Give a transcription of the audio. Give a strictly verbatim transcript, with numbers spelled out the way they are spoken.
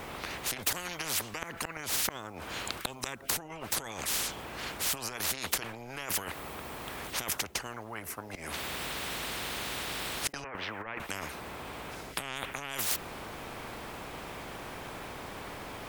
He turned his back on his son on that cruel cross so that he could never have to turn away from you. He loves you right now. I, I've